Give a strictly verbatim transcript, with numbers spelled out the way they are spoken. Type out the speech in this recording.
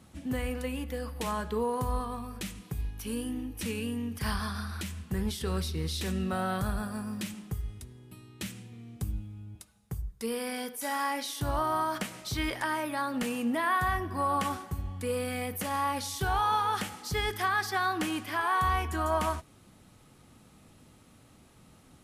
美丽的花朵，听听它能说些什么。别再说是爱让你难过，别再说是他伤你太多。